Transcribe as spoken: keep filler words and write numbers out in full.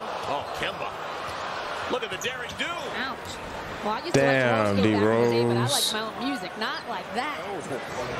Oh, Kemba. Look at the daring do. Ouch. Well, I used to Damn, like D Rose. But I like my own music, not like that. Oh.